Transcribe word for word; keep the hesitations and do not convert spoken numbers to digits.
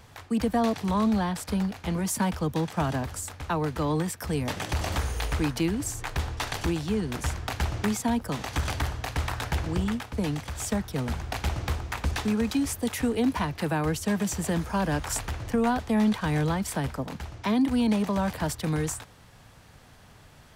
We develop long-lasting and recyclable products. Our goal is clear: reduce, reuse, recycle. We think circular. We reduce the true impact of our services and products throughout their entire life cycle, and we enable our customers